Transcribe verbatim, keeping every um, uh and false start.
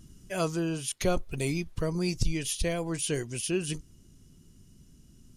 Others company Prometheus Tower services